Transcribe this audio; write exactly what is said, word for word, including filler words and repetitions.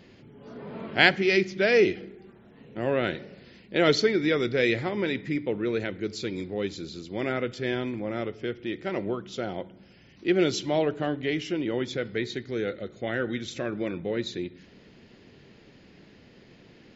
Happy eighth day. All right. Anyway, I was thinking the other day, how many people really have good singing voices? Is one out of ten, one out of fifty? It kind of works out. Even in a smaller congregation, you always have basically a, a choir. We just started one in Boise.